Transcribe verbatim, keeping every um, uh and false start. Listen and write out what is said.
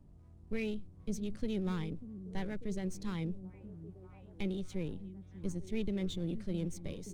Three is a Euclidean line that represents time, and E three is a three-dimensional Euclidean space.